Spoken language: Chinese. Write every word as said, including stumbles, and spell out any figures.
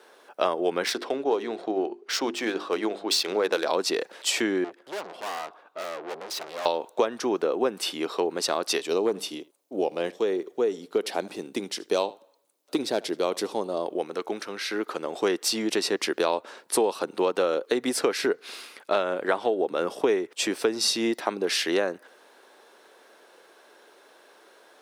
呃，我们是通过用户数据和用户行为的了解，去量化呃我们想要关注的问题和我们想要解决的问题。我们会为一个产品定指标，定下指标之后呢，我们的工程师可能会基于这些指标做很多的 A B 测试，呃，然后我们会去分析他们的实验。